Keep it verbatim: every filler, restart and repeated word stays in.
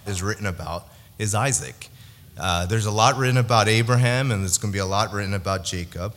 is written about is Isaac. Uh, there's a lot written about Abraham, and there's going to be a lot written about Jacob.